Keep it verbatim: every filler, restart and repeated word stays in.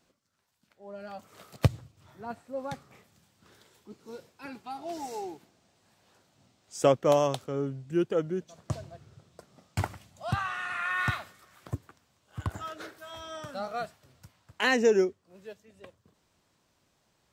Oh là là, la Slovaque contre Alvaro. Ça part euh, mieux ta but. Ah, un genou.